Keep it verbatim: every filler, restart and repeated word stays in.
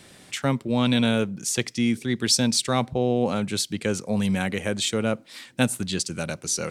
Trump won in a sixty-three percent straw poll uh, just because only MAGA heads showed up. That's the gist of that episode.